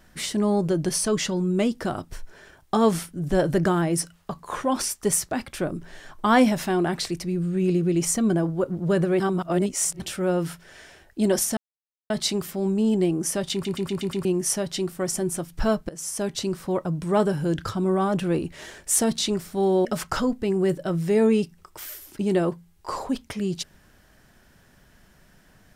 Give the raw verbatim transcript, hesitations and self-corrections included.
The, the social makeup of the, the guys across the spectrum, I have found actually to be really, really similar, whether it's a matter of, you know, searching for meaning, searching, searching for a sense of purpose, searching for a brotherhood, camaraderie, searching for, of coping with a very, you know, quickly